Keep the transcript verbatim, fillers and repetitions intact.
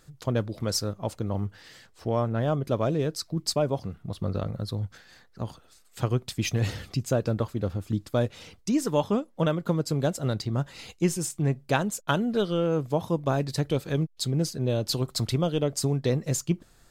von der Buchmesse aufgenommen. Vor, naja, mittlerweile jetzt gut zwei Wochen, muss man sagen. Also ist auch verrückt, wie schnell die Zeit dann doch wieder verfliegt, weil diese Woche, und damit kommen wir zu einem ganz anderen Thema, ist es eine ganz andere Woche bei Detektor F M, zumindest in der Zurück zum Thema Redaktion, denn es gibt